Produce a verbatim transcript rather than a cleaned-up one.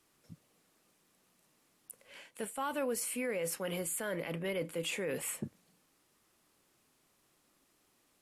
The father was furious when his son admitted the truth.